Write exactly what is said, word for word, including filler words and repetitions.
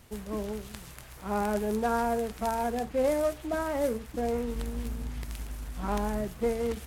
Go out and night if I'd have felt my thing, I'd take